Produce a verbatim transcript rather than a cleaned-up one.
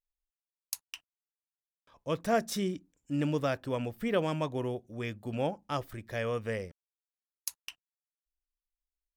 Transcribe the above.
Otachi nĩ mũthaki wa mũbira wa magũrũ wĩ ngumo Afrika yothe.